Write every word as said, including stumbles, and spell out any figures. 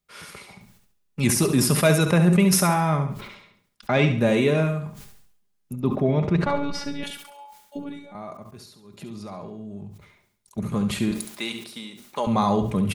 Isso, isso faz até repensar a ideia do quão aplicável seria, tipo, obrigar a pessoa que usar o, o punch ter que tomar o punch